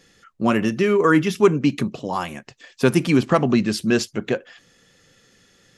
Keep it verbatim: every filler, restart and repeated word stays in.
wanted to do, or he just wouldn't be compliant. So I think he was probably dismissed because